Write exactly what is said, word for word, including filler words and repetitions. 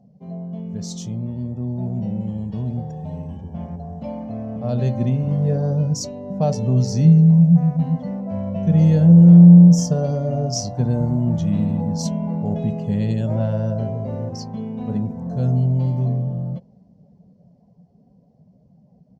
vestindo o mundo inteiro. Alegrias faz luzir, crianças grandes ou pequenas brincando.